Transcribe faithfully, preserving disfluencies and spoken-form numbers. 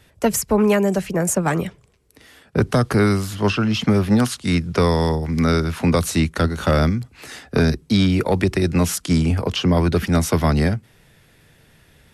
te wspomniane dofinansowanie. Tak, złożyliśmy wnioski do Fundacji K G H M i obie te jednostki otrzymały dofinansowanie.